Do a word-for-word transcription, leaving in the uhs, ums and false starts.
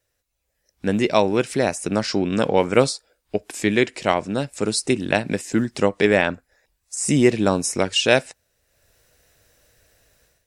Men de aller fleste nasjonene over oss oppfyller kravene for å stille med full tropp i V M, sier landslagssjef